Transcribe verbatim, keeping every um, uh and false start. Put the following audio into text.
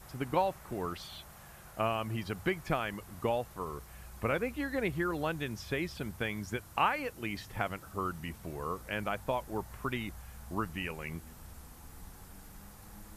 to the golf course. Um, he's a big-time golfer. But I think you're going to hear London say some things that I at least haven't heard before, and I thought were pretty revealing.